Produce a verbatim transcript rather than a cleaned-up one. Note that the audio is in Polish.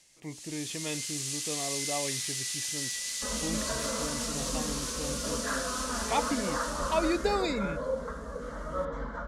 który się męczył z lutem, ale udało im się wycisnąć punkt na samym końcu. Happy, how you doing?